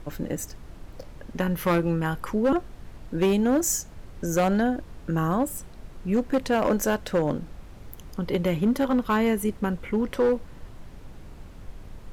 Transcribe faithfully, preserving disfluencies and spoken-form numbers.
offen ist. Dann folgen Merkur, Venus, Sonne, Mars, Jupiter und Saturn. Und in der hinteren Reihe sieht man Pluto,